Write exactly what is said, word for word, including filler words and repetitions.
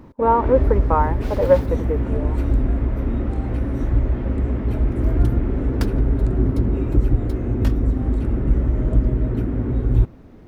Well, it was pretty far, but it rested a good deal.